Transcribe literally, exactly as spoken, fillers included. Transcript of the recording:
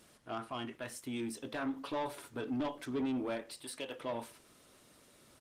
I find it best to use a damp cloth, but not wringing wet. Just get a cloth